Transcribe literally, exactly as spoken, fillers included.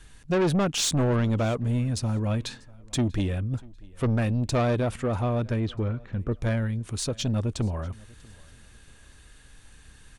There is much snoring about me as I write, two p.m, from men tired after a hard day's work and preparing for such another tomorrow.